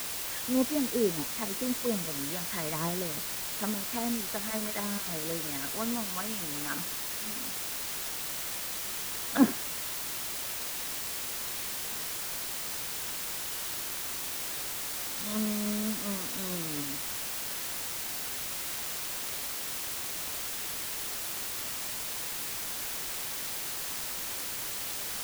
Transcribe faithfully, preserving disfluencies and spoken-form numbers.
งบอย่างอื่นอะใช้ฟุ่มเฟือยกว่านี้ยังใช้ได้เลยทำไมแค่นี้จะให้ไม่ได้อะไรเงี้ยอ้วนมองว่าอย่างนี้นะอืมอืมอืมอืม